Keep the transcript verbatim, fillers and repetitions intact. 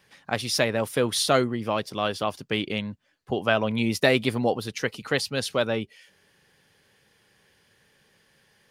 as you say, they'll feel so revitalised after beating Port Vale on New Year's Day, given what was a tricky Christmas where they